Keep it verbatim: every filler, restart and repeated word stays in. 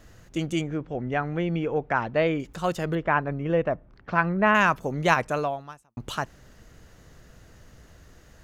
จริงๆคือผมยังไม่มีโอกาสได้เข้าใช้บริการอันนี้เลยแต่ครั้งหน้าผมอยากจะลองมาสัมผัส